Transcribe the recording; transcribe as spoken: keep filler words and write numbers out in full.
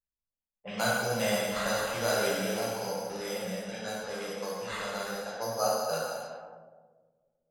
Emakumeen saskibaloia ligako lehen entrenatzaile profesionaletako bat da.